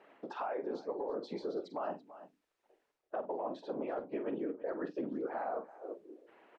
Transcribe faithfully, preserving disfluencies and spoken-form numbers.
The tithe is the Lord's. He says, it's mine. That belongs to me. I've given you everything you have.